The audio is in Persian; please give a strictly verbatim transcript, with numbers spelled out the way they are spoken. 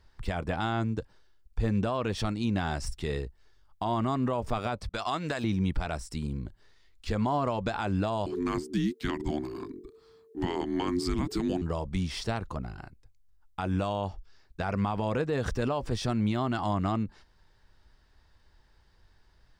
کرده اند پندارشان این است که آنان را فقط به آن دلیل می پرستیم که ما را به الله نزدیک گردانند و منزلتمان را بیشتر کنند. الله در موارد اختلافشان میان آنان